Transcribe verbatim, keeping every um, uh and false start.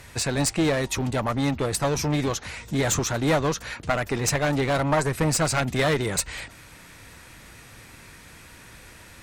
Zelensky ha hecho un llamamiento a Estados Unidos y a sus aliados para que les hagan llegar más defensas antiaéreas.